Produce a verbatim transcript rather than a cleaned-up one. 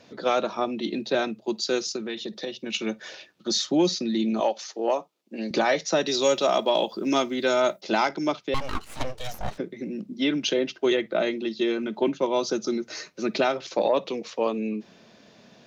gerade haben, die internen Prozesse, welche technische Ressourcen liegen auch vor. Gleichzeitig sollte aber auch immer wieder klar gemacht werden, in jedem Change-Projekt eigentlich eine Grundvoraussetzung ist, ist eine klare Verortung von